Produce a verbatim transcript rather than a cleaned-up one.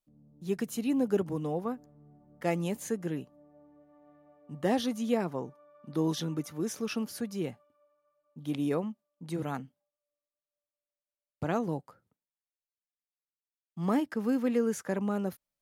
Екатерина Горбунова. Конец игры. Даже дьявол должен быть выслушан в суде. Гильом Дюран. Пролог. Майк вывалил из карманов